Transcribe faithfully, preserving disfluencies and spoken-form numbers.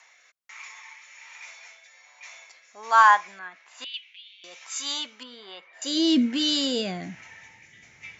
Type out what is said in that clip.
Ладно, тебе, тебе, тебе.